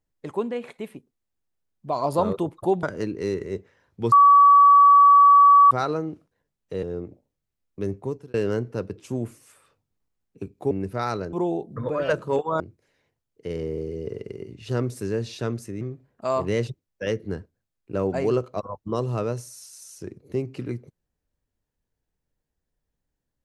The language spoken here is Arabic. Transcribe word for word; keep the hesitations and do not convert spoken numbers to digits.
الكون ده يختفي بعظمته بكب ال- ال- بص، فعلا آم، من كتر ما انت بتشوف الكون فعلا، برو ب... بقول لك هو آه، شمس زي الشمس دي اللي اه هي الشمس بتاعتنا، لو بقول ايوه لك قربنا لها بس اتنين كيلو